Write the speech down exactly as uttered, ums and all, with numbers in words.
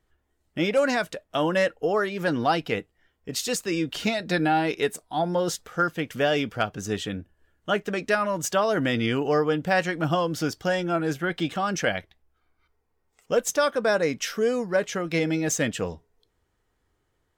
Now, you don't have to own it or even like it. It's just that you can't deny its almost perfect value proposition, like the McDonald's dollar menu or when Patrick Mahomes was playing on his rookie contract. Let's talk about a true retro gaming essential.